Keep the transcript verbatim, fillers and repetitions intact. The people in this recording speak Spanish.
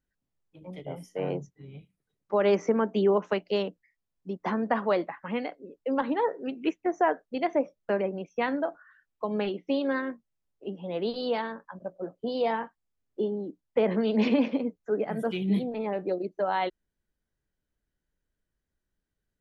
Entonces, Interesante. por ese motivo fue que di tantas vueltas. Imagina, imagina, viste esa, mira esa historia, iniciando con medicina, ingeniería, antropología, y terminé estudiando Sí, cine y audiovisual.